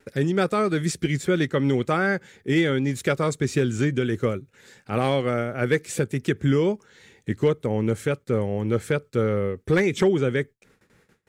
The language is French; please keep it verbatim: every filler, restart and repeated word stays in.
animateur de vie spirituelle et communautaire et un éducateur spécialisé de l'école. Alors, euh, avec cette équipe-là, écoute, on a fait, on a fait euh, plein de choses avec